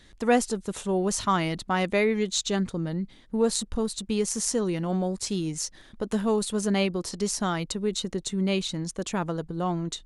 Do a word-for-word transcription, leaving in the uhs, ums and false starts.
The rest of the floor was hired by a very rich gentleman who was supposed to be a Sicilian or Maltese, but the host was unable to decide to which of the two nations the traveller belonged.